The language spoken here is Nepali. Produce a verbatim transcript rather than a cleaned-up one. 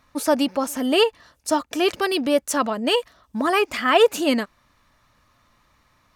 औषधि पसलले चकलेट पनि बेच्छ भन्ने मलाई थाहै थिएन।